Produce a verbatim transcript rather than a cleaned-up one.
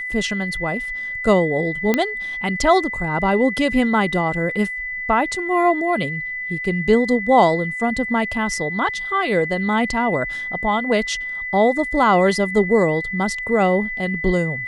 fisherman's wife. Go, old woman, and tell the crab I will give him my daughter if by tomorrow morning he can build a wall in front of my castle much higher than my tower, upon which all the flowers of the world must grow and bloom."